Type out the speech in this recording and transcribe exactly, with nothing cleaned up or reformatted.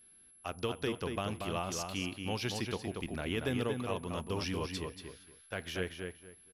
A do tejto banky lásky môžeš si to kúpiť na jeden rok alebo na doživote. Takže